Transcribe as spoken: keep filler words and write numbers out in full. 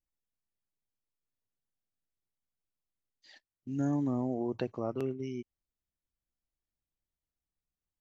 Não, não, o teclado ele